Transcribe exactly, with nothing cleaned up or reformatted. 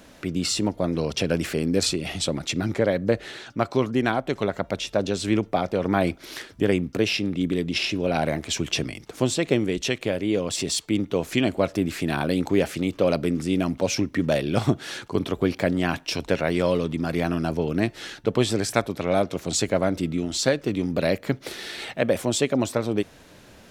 rapidissimo quando c'è da difendersi, insomma ci mancherebbe, ma coordinato e con la capacità già sviluppata è ormai direi imprescindibile di scivolare anche sul cemento. Fonseca invece, che a Rio si è spinto fino ai quarti di finale, in cui ha finito la benzina un po' sul più bello contro quel cagnaccio terraiolo di Mariano Navone, dopo essere stato tra l'altro Fonseca avanti di un set e di un break, e beh Fonseca ha mostrato dei